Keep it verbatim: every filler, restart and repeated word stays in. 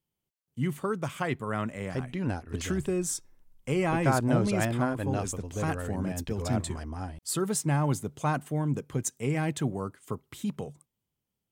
You've heard the hype around A I. I do not resent. The truth is, A I is only as powerful as the platform it's built into. ServiceNow is the platform that puts A I to work for people.